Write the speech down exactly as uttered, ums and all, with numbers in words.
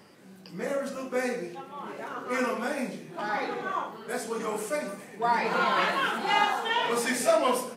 Mary's little baby in a manger. Right. That's where your faith is. Right. But see, some of us